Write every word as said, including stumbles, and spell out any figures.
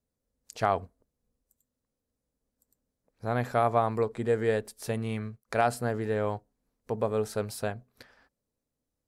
Čau. Zanechávám bloky devět, cením, krásné video, pobavil jsem se.